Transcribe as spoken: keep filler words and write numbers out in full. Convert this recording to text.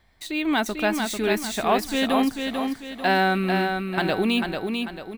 geschrieben, also klassische juristische Ausbildung, Ausbildung ähm, ähm, an der Uni. An der Uni.